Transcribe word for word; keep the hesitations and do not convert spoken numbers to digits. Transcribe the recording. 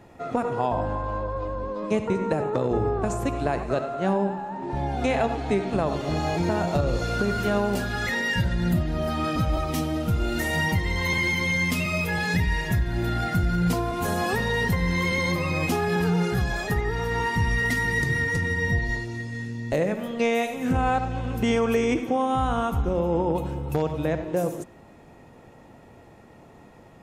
Quan họ nghe tiếng đàn bầu ta xích lại gần nhau, nghe ấm tiếng lòng ta ở bên nhau. Em nghe anh hát điều lý qua cầu một lép đập